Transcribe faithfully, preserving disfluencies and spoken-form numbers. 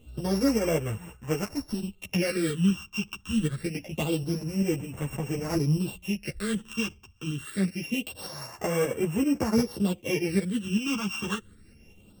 Non, voilà, on va voir aussi qu'il y a les mystiques tigres, c'est des qui parlaient de lui d'une façon générale, les mystiques, inquiets et scientifiques. Euh, vous nous parlez ce matin, aujourd'hui, d'une innovation